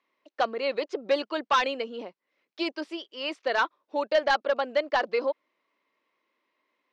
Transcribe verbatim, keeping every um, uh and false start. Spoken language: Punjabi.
ਕਮਰੇ ਵਿੱਚ ਬਿਲਕੁਲ ਪਾਣੀ ਨਹੀਂ ਹੈ! ਕੀ ਤੁਸੀਂ ਇਸ ਤਰ੍ਹਾਂ ਹੋਟਲ ਦਾ ਪ੍ਰਬੰਧਨ ਕਰਦੇ ਹੋ?